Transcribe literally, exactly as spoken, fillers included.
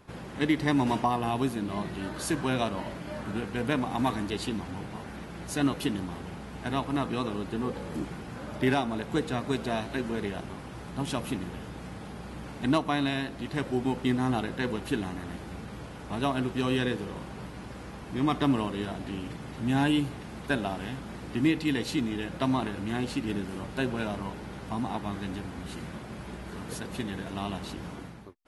Eddie Tamama Bala was in all the Sipwegado, the Bema Amakan Jeshima, Sen of Chinema, and open up the other road, the note, Dirama, Quecha, Quecha, Eberia, no shop chinny. And now finally, the Tapu Pinana, the table Chilan. I don't look your year. You must Tamaroria, the Miai Telare, the Natile Shini, Tamare, Miai Shidi, the Taiwaro, Pama Abangan Generation. Section in the Lala Ship.